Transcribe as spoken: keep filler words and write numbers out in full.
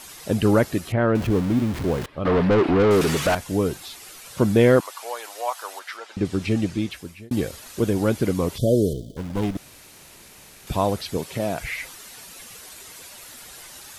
and directed Karen to a meeting point on a remote road in the backwoods. From there, McCoy and Walker were driven to Virginia Beach, Virginia, where they rented a motel room and loaded Pollocksville cash.